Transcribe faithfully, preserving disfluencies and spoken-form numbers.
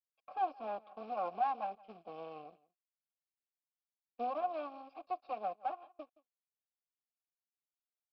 회사에서 돈이 어마어마할 텐데 이러면 셋째 취해갈까?